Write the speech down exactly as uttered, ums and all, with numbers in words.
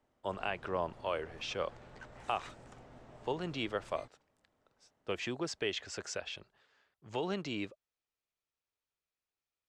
an agrán áirithe seo. Ach, bhfuil díomh ar fad. Dóibh siú go spéis go succession. Bhfuil díomh